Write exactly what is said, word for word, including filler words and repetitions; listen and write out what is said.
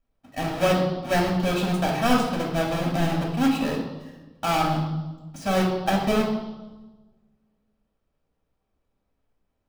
and what ramifications that has for the present and the future. Um, so I, I think